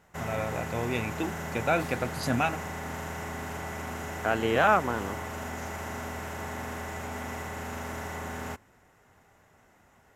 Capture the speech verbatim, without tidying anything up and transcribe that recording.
La verdad, todo bien. ¿Y tú? ¿Qué tal? ¿Qué tal tu semana? Calidad, mano.